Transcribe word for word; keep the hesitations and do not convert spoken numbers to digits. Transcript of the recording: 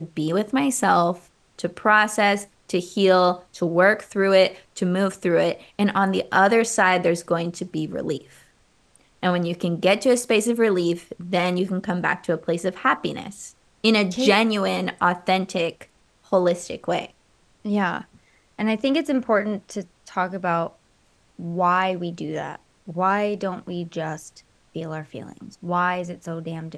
be with myself, to process, to heal, to work through it, to move through it. And on the other side, there's going to be relief. And when you can get to a space of relief, then you can come back to a place of happiness in a genuine, authentic, holistic way. Yeah. And I think it's important to talk about why we do that. Why don't we just feel our feelings? Why is it so damn